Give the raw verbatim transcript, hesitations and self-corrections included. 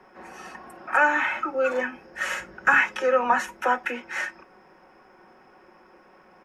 Ay, William. Ay, quiero más, papi.